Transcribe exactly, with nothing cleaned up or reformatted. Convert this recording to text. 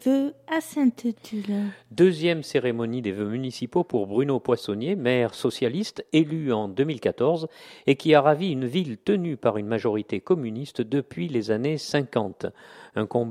vœux à Sainte-Tulle. Deuxième cérémonie des vœux municipaux pour Bruno Poissonnier, maire socialiste élu en deux mille quatorze et qui a ravi une ville tenue par une majorité communiste depuis les années cinquante. Un combat